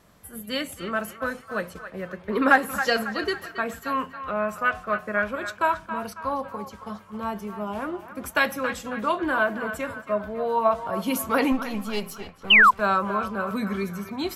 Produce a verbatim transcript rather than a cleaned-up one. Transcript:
Здесь морской котик. Я так понимаю, сейчас будет костюм э, сладкого пирожочка морского котика. Надеваем. Это, кстати, очень удобно для тех, у кого есть маленькие дети, потому что можно выиграть с детьми